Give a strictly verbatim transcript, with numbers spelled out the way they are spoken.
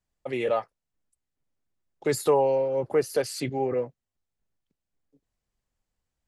vera. Questo questo è sicuro.